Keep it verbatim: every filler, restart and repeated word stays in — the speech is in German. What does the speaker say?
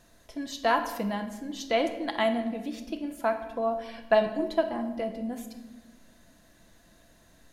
Die Staatsfinanzen stellten einen gewichtigen Faktor beim Untergang der Dynastie.